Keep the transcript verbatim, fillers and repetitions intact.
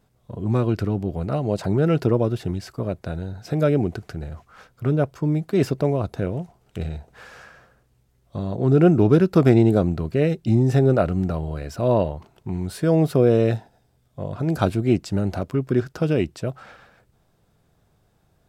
어, 음악을 들어보거나 뭐 장면을 들어봐도 재미있을 것 같다는 생각이 문득 드네요. 그런 작품이 꽤 있었던 것 같아요. 예. 어, 오늘은 로베르토 베니니 감독의 인생은 아름다워에서 음, 수용소에 어, 한 가족이 있지만 다 뿔뿔이 흩어져 있죠.